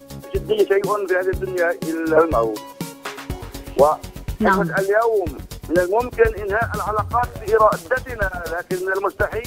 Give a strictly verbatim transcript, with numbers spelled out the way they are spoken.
جدي شيء في هذه الدنيا إلا الموت. وأشهد اليوم من الممكن إنهاء العلاقات بإرادتنا، لكن من المستحيل